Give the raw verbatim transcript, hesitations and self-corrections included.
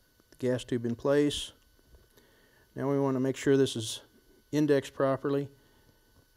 gas tube in place. Now we want to make sure this is indexed properly.